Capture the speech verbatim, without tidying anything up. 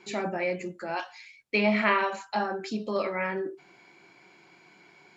Surabaya juga. They have um, people around